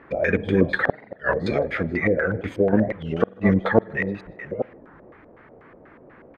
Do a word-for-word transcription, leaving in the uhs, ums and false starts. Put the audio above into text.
It absorbs carbon dioxide from the air to form uranium carbonate.